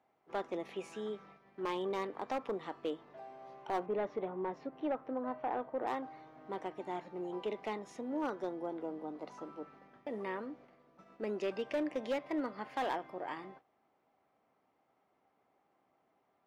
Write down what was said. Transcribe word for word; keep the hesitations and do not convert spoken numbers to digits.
atau televisi, mainan, ataupun H P. Apabila sudah memasuki waktu menghafal Al-Quran, maka kita harus menyingkirkan semua gangguan-gangguan tersebut. Enam, menjadikan kegiatan menghafal Al-Quran